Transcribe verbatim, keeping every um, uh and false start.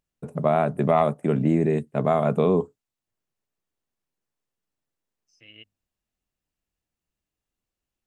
Tapaba, tapaba los tiros libres, tapaba todo. Sí,